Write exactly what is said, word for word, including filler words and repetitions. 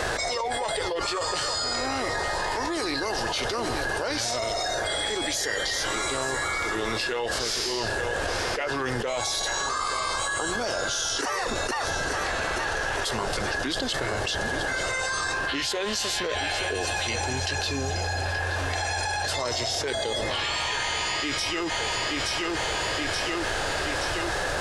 Yo, rocket launcher. Alright. I really love what you've done with it, Grace. It'll be sad to see it go. It'll be on the shelf, as it will. Gathering dust. Unless... it's an unfinished business, perhaps. You sense a threat of people to kill? That's what I just said, doesn't it? It's you. It's you. It's you. It's you.